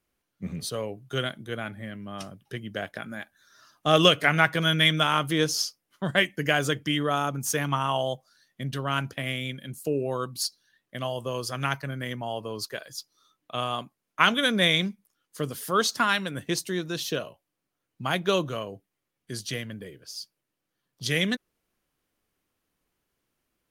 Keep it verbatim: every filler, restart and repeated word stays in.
Mm-hmm. So good, good on him. Uh, piggyback on that. Uh, look, I'm not going to name the obvious, right? The guys like B-Rob and Sam Howell and Deron Payne and Forbes and all those. I'm not going to name all those guys. Um, I'm going to name, for the first time in the history of this show, my go-go is Jamin Davis. Jamin